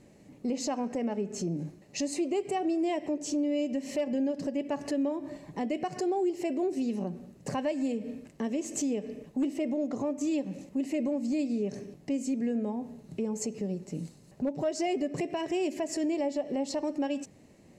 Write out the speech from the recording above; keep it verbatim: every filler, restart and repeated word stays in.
les Charentais-Maritimes. Je suis déterminée à continuer de faire de notre département un département où il fait bon vivre, travailler, investir, où il fait bon grandir, où il fait bon vieillir, paisiblement et en sécurité. Mon projet est de préparer et façonner la, la Charente-Maritime